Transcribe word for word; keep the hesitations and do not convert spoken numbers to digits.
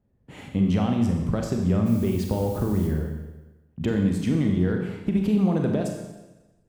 in Johnny's impressive young baseball career. During his junior year, he became one of the best